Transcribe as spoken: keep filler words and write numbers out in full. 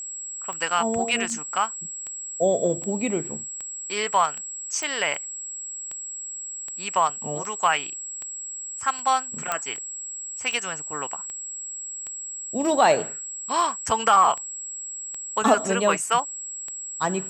그럼 내가 보기를 어, 줄까? 어, 어, 보기를 줘. 일 번 칠레, 이 번 어, 우루과이, 삼 번 브라질. 세 개 중에서 골라봐. 우루과이. 헉, 정답. 어디서 아, 들은 거 왜냐면, 있어? 아니,